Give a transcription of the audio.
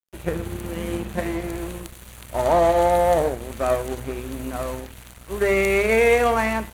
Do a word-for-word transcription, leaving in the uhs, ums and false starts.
to repent, although he knows real and